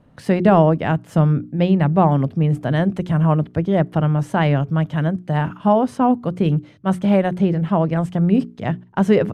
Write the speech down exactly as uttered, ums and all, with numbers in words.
Så idag att som mina barn åtminstone inte kan ha något begrepp för när man säger att man kan inte ha saker och ting. Man ska hela tiden ha ganska mycket. Alltså